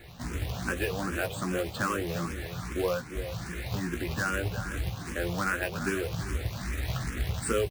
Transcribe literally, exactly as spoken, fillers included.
I didn't want to have someone telling him what needed to be done and when I had to do it. So